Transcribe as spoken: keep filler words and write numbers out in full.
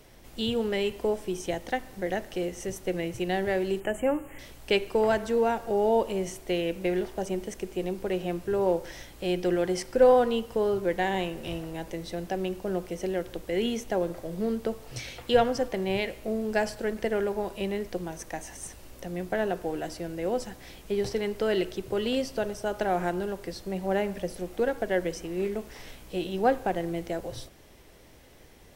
y un médico fisiatra, ¿verdad? Que es este, medicina de rehabilitación, que coadyuva o este, ve los pacientes que tienen, por ejemplo, eh, dolores crónicos, ¿verdad? En, en atención también con lo que es el ortopedista o en conjunto. Y vamos a tener un gastroenterólogo en el Tomás Casas, también para la población de Osa. Ellos tienen todo el equipo listo, han estado trabajando en lo que es mejora de infraestructura para recibirlo eh, igual para el mes de agosto.